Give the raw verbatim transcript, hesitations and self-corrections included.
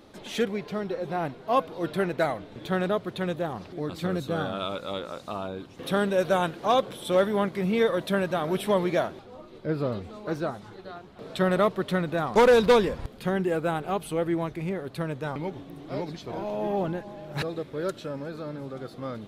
Should we turn it on up or turn it down? Turn it up or turn it down? Or oh, turn sorry, it sorry. down? Uh, uh, uh, turn the adhan up so everyone can hear, or turn it down? Which one we got? Adhan. Adhan. Turn it up or turn it down? Turn the adhan up so everyone can hear, or turn it down? Oh, ne...